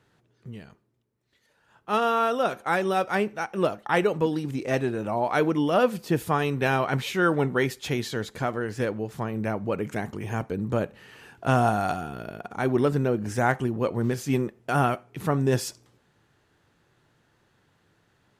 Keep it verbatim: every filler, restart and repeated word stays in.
Yeah. Uh, look, I love, I, I look, I don't believe the edit at all. I would love to find out. I'm sure when Race Chasers covers it, we'll find out what exactly happened, but, uh, I would love to know exactly what we're missing, uh, from this